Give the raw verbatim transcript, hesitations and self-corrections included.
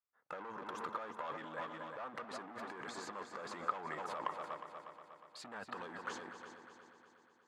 tai lohdutusta kaipaaville ja antamisen yhteydessä sanottaisiin kauniit sanat. Sinä et ole yksin.